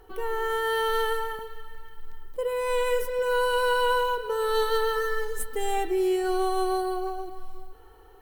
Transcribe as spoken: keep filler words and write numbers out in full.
Tres lomas te vio